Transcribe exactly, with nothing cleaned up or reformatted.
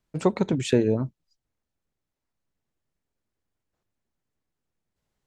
Bu çok kötü bir şey ya.